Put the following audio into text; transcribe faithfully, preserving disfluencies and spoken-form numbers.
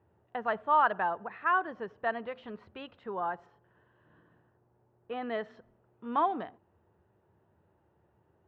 as I thought about how does this benediction speak to us in this moment.